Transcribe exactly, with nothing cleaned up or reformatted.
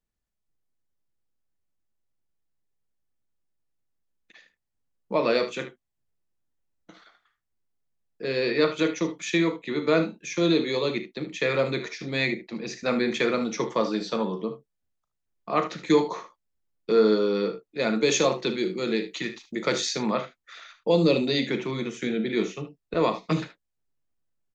Valla yapacak e, yapacak çok bir şey yok gibi. Ben şöyle bir yola gittim. Çevremde küçülmeye gittim. Eskiden benim çevremde çok fazla insan olurdu. Artık yok. Ee, Yani beş altıda bir böyle kilit birkaç isim var. Onların da iyi kötü huyunu suyunu biliyorsun. Devam.